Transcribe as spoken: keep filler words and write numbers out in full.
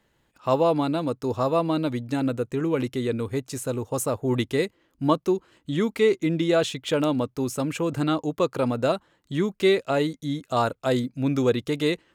ಹವಾಮಾನ ಮತ್ತು ಹವಾಮಾನ ವಿಜ್ಞಾನದ ತಿಳುವಳಿಕೆಯನ್ನು ಹೆಚ್ಚಿಸಲು ಹೊಸ ಹೂಡಿಕೆ ಮತ್ತು ಯುಕೆ ಇಂಡಿಯಾ ಶಿಕ್ಷಣ ಮತ್ತು ಸಂಶೋಧನಾ ಉಪಕ್ರಮದ ಯುಕೆಐಇಆರ್ ಐ ಮುಂದುವರಿಕೆಗೆ